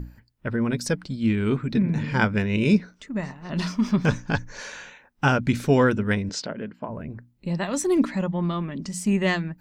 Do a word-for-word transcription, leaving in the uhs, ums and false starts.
Everyone except you, who didn't mm. have any. Too bad. uh, before the rain started falling. Yeah, that was an incredible moment to see them